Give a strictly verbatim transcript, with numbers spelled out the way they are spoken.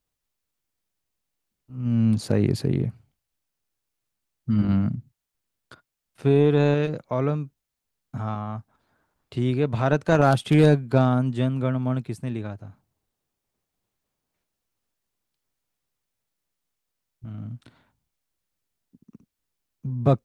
हम्म, सही है सही है। हम्म। फिर है ओलम हाँ, ठीक है। भारत का राष्ट्रीय गान जन गण मन किसने लिखा था? हम्म।